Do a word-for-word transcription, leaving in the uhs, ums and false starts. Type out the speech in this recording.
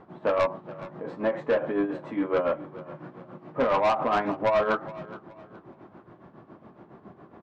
So this next step is to uh, put our lock line in water.